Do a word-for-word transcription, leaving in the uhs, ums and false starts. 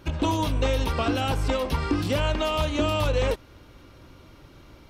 Tú en el palacio ya no llores.